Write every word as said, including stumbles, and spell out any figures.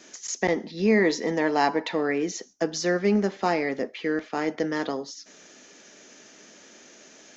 spent years in their laboratories observing the fire that purified the metals.